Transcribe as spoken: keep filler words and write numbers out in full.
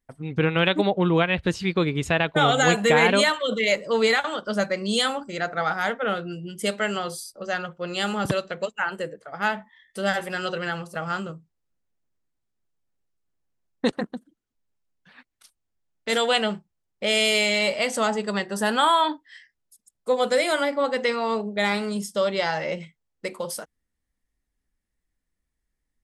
Pero no era como un lugar en específico que quizá era No, como o sea, muy caro. deberíamos de, hubiéramos, o sea, teníamos que ir a trabajar, pero n- siempre nos, o sea, nos poníamos a hacer otra cosa antes de trabajar. Entonces al final no terminamos trabajando. Pero bueno, eh, eso básicamente, o sea, no, como te digo, no es como que tengo gran historia de, de cosas.